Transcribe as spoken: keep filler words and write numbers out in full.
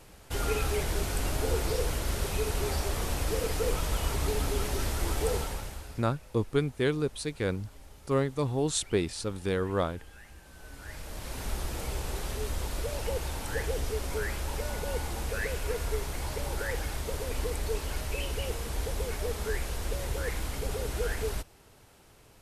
Not opened their lips again during the whole space of their ride.